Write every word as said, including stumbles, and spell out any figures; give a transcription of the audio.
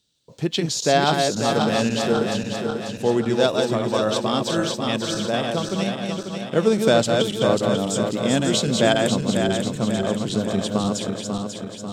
pitching staffs and how to manage their. Before we do that, let's talk about our sponsors, Anderson Bat Company. Everything Fast Pitch is about the Anderson Bat Company is becoming a representing sponsor.